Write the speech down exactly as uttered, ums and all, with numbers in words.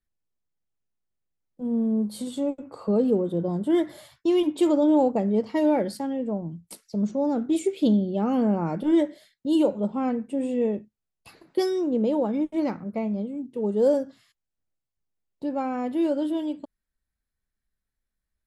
嗯，其实可以，我觉得就是因为这个东西，我感觉它有点儿像那种怎么说呢，必需品一样的啦。就是你有的话，就是它跟你没有完全是两个概念。就是我觉得，对吧？就有的时候你可